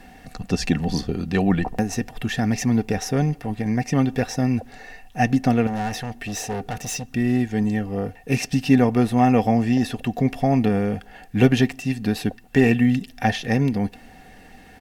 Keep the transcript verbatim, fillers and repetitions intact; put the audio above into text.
quand est-ce qu'ils vont se dérouler. C'est pour toucher un maximum de personnes, pour qu'un maximum de personnes habitant l'agglomération puissent participer, venir euh, expliquer leurs besoins, leurs envies et surtout comprendre euh, l'objectif de ce P L U I H M. Donc,